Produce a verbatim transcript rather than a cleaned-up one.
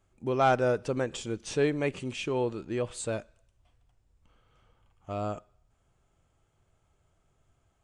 we'll add a dimension of two, making sure that the offset uh,